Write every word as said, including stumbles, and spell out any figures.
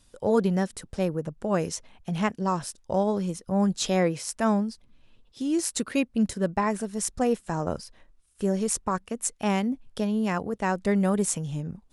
old enough to play with the boys and had lost all his own cherry stones, he used to creep into the bags of his playfellows, fill his pockets, and getting out without their noticing him